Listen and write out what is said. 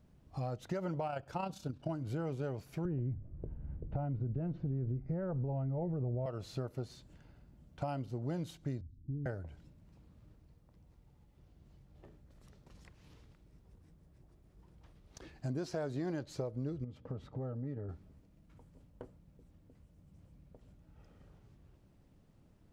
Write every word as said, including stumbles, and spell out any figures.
Uh, it's given by a constant zero point zero zero three times the density of the air blowing over the water surface times the wind speed squared. And this has units of newtons per square meter.